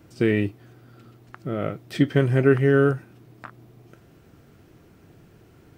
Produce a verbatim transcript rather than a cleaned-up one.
It's a uh, two pin header here.